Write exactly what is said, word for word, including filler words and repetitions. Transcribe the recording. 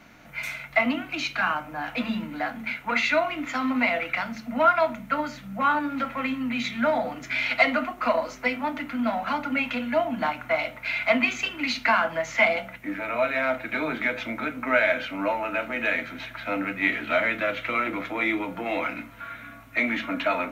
An English gardener in England was showing some Americans one of those wonderful English lawns, and of course they wanted to know how to make a lawn like that. And this English gardener said, he said, all you have to do is get some good grass and roll it every day for six hundred years. I heard that story before you were born. Englishmen tell it